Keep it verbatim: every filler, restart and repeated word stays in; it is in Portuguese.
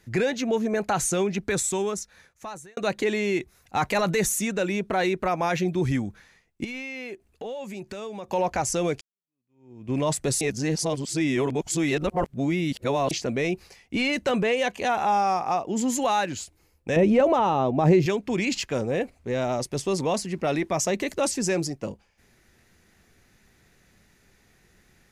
grande movimentação de pessoas fazendo aquele, aquela descida ali para ir para a margem do rio. E houve então uma colocação aqui do, do nosso pessoal também, e também a, a, a, os usuários. Né? E é uma, uma região turística, né? As pessoas gostam de ir para ali passar. E o que, é que nós fizemos então?